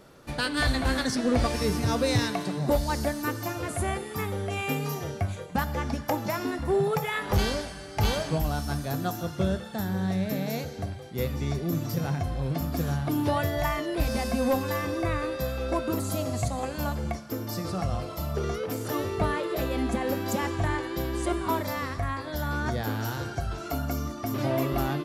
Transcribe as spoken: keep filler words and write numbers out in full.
Tangan tangan sing kudu pakai sing awean. Wong wadon makan senenge bakal dikudang-kudang. Wong lanang ganok kebetae yen diuncrang-uncrang. Molane dadi wong lanang kudu sing solot. Sing solot supaya yen jaluk jatah sun ora alot. Ya. Molan